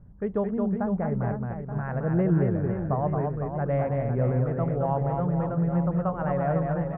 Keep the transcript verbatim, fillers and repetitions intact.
เฮ้ยโจ๊กนี่มึงตั้งใจมามาแล้วก็เล่นเลยซ้อมเลยแสดงอย่างเดียวเลยไม่ต้องวอร์มไม่ต้องไม่ต้องไม่ต้องไม่ต้องอะไรแล้ว